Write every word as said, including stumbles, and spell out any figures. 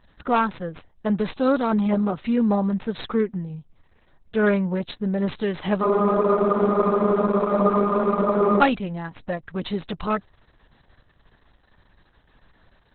glasses and bestowed on him a few moments of scrutiny, during which the minister's heavily fighting aspect, which his departure